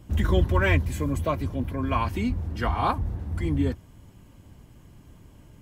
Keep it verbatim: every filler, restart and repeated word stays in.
Tutti i componenti sono stati controllati già, quindi è